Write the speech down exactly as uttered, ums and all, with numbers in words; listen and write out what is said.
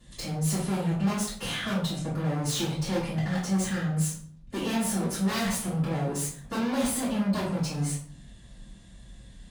And Sophia had lost count of the blows she had taken at his hands, the insults worse than blows, the lesser indignities.